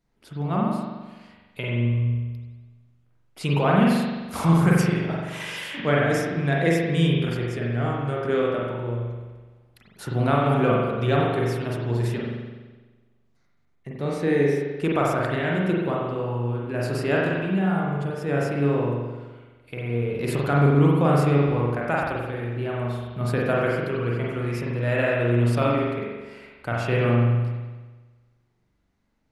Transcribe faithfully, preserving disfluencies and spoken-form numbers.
supongamos, en cinco años. Sí, bueno, es, una- es mi proyección, ¿no? No creo tampoco, supongámoslo, digamos que es una suposición. Entonces, ¿qué pasa? Generalmente cuando la sociedad termina, muchas veces ha sido, eh, esos cambios bruscos han sido por catástrofes, digamos, no sé, tal registro, por ejemplo, dicen de la era de los dinosaurios que cayeron.